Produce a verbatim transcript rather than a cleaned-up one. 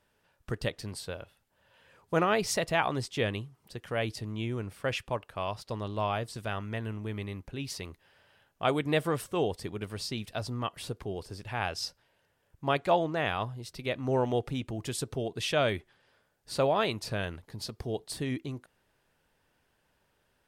Protect and Serve. When I set out on this journey to create a new and fresh podcast on the lives of our men and women in policing, I would never have thought it would have received as much support as it has. My goal now is to get more and more people to support the show, so I in turn can support two inc-